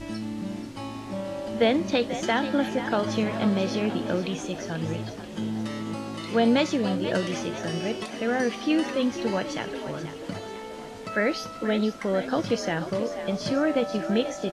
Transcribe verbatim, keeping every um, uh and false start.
Then take a sample of the culture and measure the O D six hundred. When measuring the O D six hundred, there are a few things to watch out for. First, when you pull a culture sample, ensure that you've mixed it